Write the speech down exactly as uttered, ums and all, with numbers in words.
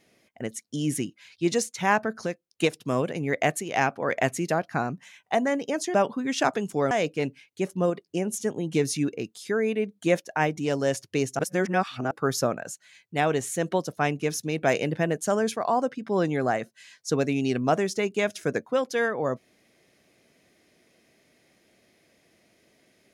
And it's easy. You just tap or click gift mode in your Etsy app or Etsy dot com, and then answer about who you're shopping for. Like, and gift mode instantly gives you a curated gift idea list based on their personas. Now it is simple to find gifts made by independent sellers for all the people in your life. So whether you need a Mother's Day gift for the quilter or